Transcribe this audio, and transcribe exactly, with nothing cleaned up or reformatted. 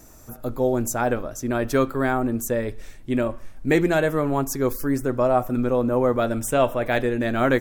a goal inside of us. You know, I joke around and say, you know, maybe not everyone wants to go freeze their butt off in the middle of nowhere by themselves like I did in Antarctica.